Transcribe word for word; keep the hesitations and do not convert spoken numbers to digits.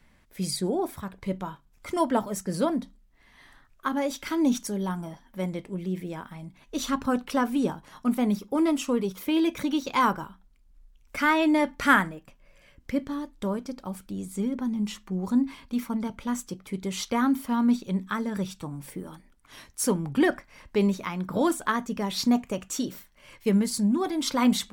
»Wieso?« fragt Pippa. »Knoblauch ist gesund.« »Aber ich kann nicht so lange«, wendet Olivia ein. »Ich hab heut Klavier und wenn ich unentschuldigt fehle, kriege ich Ärger.« »Keine Panik!« Pippa deutet auf die silbernen Spuren, die von der Plastiktüte sternförmig in alle Richtungen führen. »Zum Glück bin ich ein großartiger Schneckdetektiv. Wir müssen nur den Schleim